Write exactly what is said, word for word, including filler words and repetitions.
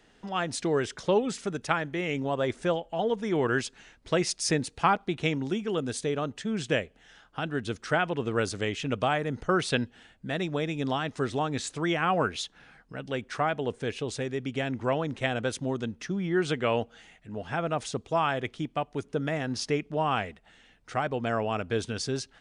Online store is closed for the time being while they fill all of the orders placed since pot became legal in the state on Tuesday. Hundreds have traveled to the reservation to buy it in person, many waiting in line for as long as three hours. Red Lake tribal officials say they began growing cannabis more than two years ago and will have enough supply to keep up with demand statewide. Tribal marijuana businesses